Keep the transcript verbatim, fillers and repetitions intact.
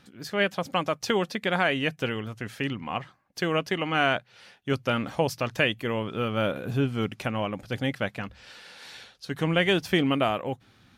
Vi ska vara helt transparenta. Tor tycker det här är jätteroligt att vi filmar. Tor har till och med gjort en hostile taker över huvudkanalen på Teknikveckan. Så vi kommer lägga ut filmen där. Och